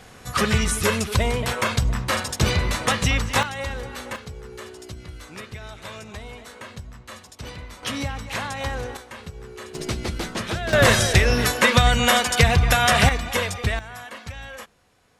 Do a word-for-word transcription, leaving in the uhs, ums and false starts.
खुली जुल्फें बजी पायल निगाहों ने किया घायल दिल दीवाना कहता है कि प्यार